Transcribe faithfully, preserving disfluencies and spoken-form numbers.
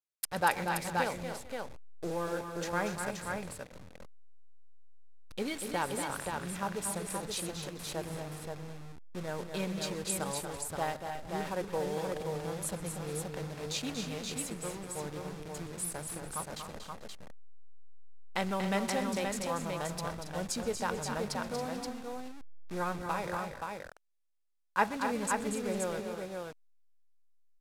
about your next skill, skill, or trying something. Trying something. It is satisfying. You have this sense of achievement settling, you know, into yourself that you had a goal, a goal, something new, and achieving it is super rewarding. Gives you this sense of accomplishment. And momentum, and makes more momentum. Once you get that momentum going, you're on fire. I've been doing this pretty regularly.